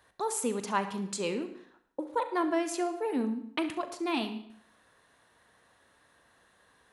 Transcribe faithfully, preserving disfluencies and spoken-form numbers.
I'll see what I can do. What number is your room, and what name?